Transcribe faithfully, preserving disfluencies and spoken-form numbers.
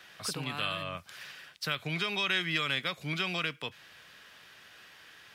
맞습니다. 그동안. 자, 공정거래위원회가 공정거래법